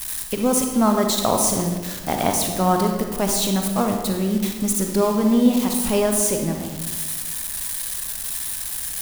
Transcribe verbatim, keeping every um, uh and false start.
It was acknowledged also that as regarded the question of oratory, Mister Daubeny had failed signally.